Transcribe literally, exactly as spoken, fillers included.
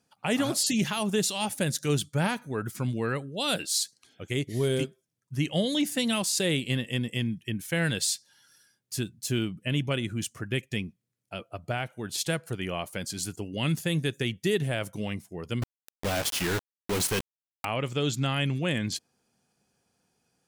I don't uh, see how this offense goes backward from where it was. Okay. With, the, the only thing I'll say in, in, in, in fairness to, to anybody who's predicting a, a backward step for the offense is that the one thing that they did have going for them last year was that out of those nine wins,